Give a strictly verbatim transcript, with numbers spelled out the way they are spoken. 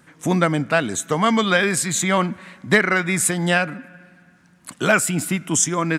fundamentales. Tomamos la decisión de rediseñar las instituciones